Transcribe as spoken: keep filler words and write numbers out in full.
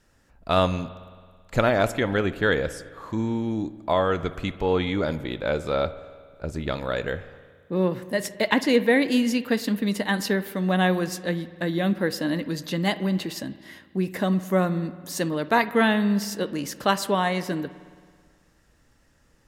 Um, can I ask you, I'm really curious, who are the people you envied as a as a young writer? Oh, that's actually a very easy question for me to answer from when I was a, a young person, and it was Jeanette Winterson. We come from similar backgrounds, at least class-wise, and the